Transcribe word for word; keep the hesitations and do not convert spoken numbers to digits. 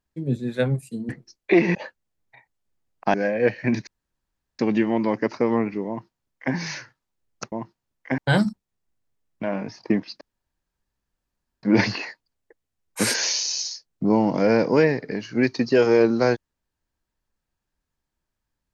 Oui, mais je l'ai jamais fini. Ah ouais, le tour du monde en quatre-vingts jours, hein. Bon, Hein? là, c'était une petite blague. Bon, euh, ouais, je voulais te dire, euh, là,